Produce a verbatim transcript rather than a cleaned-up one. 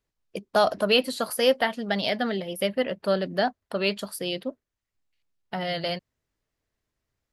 الط- طبيعة الشخصية بتاعت البني آدم اللي هيسافر، الطالب ده طبيعة شخصيته. آه لأن